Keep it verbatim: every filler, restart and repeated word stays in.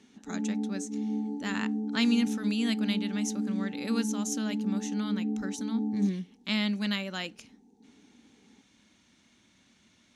project was that, I mean, for me, like, when I did my spoken word, it was also, like, emotional and, like, personal. Mm-hmm. And when I, like,